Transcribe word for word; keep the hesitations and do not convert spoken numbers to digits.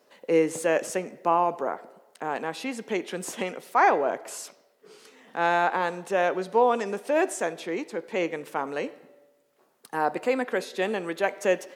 is uh, Saint Barbara. Uh, now, she's a patron saint of fireworks uh, and uh, was born in the third century to a pagan family, uh, became a Christian and rejected